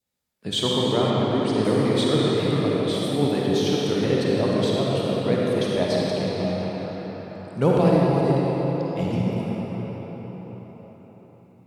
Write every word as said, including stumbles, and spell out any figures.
They circled round in groups. They'd already observed that everybody was full. They just shook their heads and held their stomachs when the breakfast baskets came by. Nobody wanted any more.